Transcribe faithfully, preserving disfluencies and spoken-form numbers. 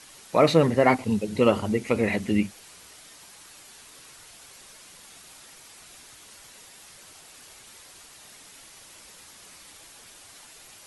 واصلا لما تلعب في انجلترا خليك فاكر الحته دي.